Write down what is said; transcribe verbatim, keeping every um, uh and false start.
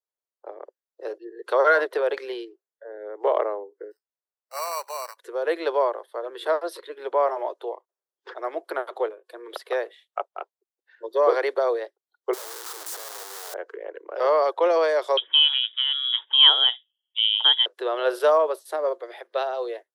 آه، الكوارع دي بتبقى رجلي آه، بقرة وكده. اه بقرة. بتبقى رجل بقرة، فأنا مش همسك رجل بقرة مقطوعة. أنا ممكن آكلها لكن ممسكهاش. موضوع غريب أوي يعني. يعني اه آكلها وهي خط بتبقى ملزقة، بس أنا ببقى بحبها أوي يعني.